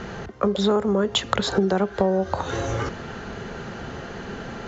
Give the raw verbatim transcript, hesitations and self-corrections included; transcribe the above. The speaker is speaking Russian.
обзор матча краснодар паок